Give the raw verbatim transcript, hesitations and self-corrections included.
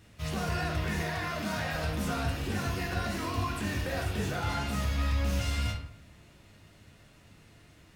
Я не даю тебе сбежать.